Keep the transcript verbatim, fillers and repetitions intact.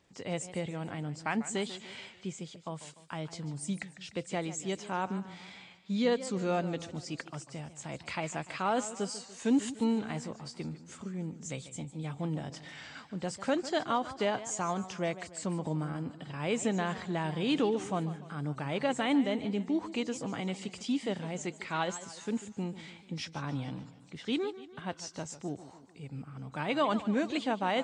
Hesperion einundzwanzig, die sich auf alte Musik spezialisiert haben. Hier zu hören mit Musik aus der Zeit Kaiser Karls des Fünften, also aus dem frühen sechzehnten Jahrhundert. Und das könnte auch der Soundtrack zum Roman Reise nach Laredo von Arno Geiger sein, denn in dem Buch geht es um eine fiktive Reise Karls des Fünften in Spanien. Geschrieben hat das Buch eben Arno Geiger und möglicherweise